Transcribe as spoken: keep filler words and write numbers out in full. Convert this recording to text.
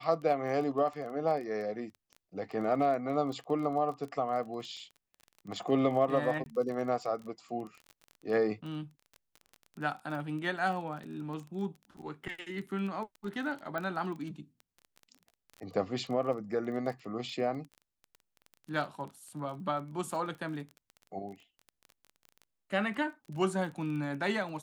حد يعملها لي وبيعرف يعملها يا يا ريت، لكن انا ان انا مش كل مره بتطلع معايا بوش، مش كل مره باخد ياه بالي منها، ساعات بتفور. يا ايه مم. لا انا فنجان قهوه المظبوط والكيف منه قوي كده ابقى انا اللي عامله بايدي. انت مفيش مره بتجلي منك في الوش يعني؟ لا خالص. ب- ب- بص اقول لك تعمل ايه. قول. كنكه بوزها يكون ضيق